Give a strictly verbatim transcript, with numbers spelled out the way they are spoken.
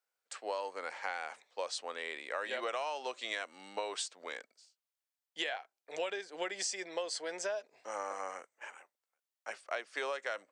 twelve and a half plus one eighty. Are yep. you at all looking at most wins? Yeah. What is? What do you see the most wins at? Uh, man, I, I feel like I'm